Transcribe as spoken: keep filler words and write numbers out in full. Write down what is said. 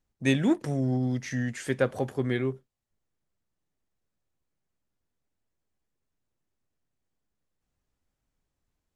Des loops ou tu, tu fais ta propre mélo?